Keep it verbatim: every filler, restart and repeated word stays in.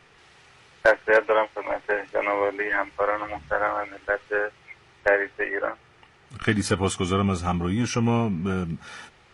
تسلیت دارم خدمت جناب عالی همکاران محترم و ملت شریف ایران. خیلی سپاسگزارم از همراهی شما.